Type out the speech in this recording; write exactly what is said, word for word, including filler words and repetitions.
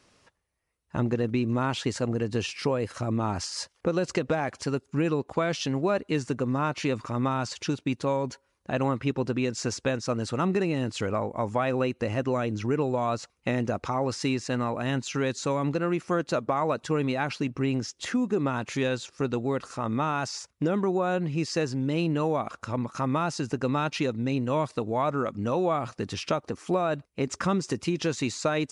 I'm going to be mashlis, I'm going to destroy Hamas. But let's get back to the riddle question. What is the gematria of Hamas? Truth be told, I don't want people to be in suspense on this one. I'm going to answer it. I'll, I'll violate the headlines, riddle laws, and uh, policies, and I'll answer it. So I'm going to refer to Baal HaTurim. He actually brings two gematrias for the word Hamas. Number one, he says Mei Noach. Hamas is the gematria of Mei Noach, the water of Noach, the destructive flood. It comes to teach us, he cites